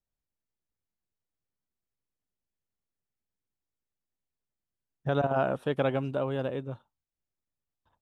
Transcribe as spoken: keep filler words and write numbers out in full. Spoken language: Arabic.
يلا فكرة جامدة أوي، يلا ايه ده؟